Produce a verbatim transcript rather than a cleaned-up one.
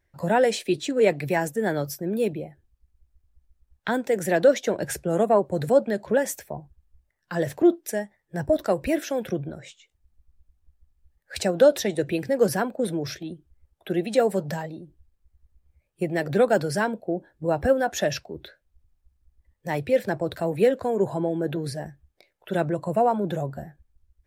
Korale świeciły jak gwiazdy na nocnym niebie. Antek z radością eksplorował podwodne królestwo, ale wkrótce napotkał pierwszą trudność. Chciał dotrzeć do pięknego zamku z muszli, który widział w oddali. Jednak droga do zamku była pełna przeszkód. Najpierw napotkał wielką, ruchomą meduzę, która blokowała mu drogę.